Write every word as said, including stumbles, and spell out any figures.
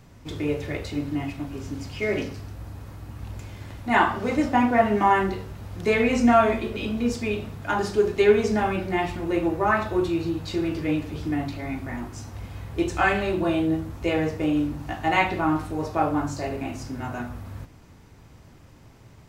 to be a threat to international peace and security. Now, with this background in mind, there is no, it, it needs to be understood that there is no international legal right or duty to intervene for humanitarian grounds. It's only when there has been an act of armed force by one state against another.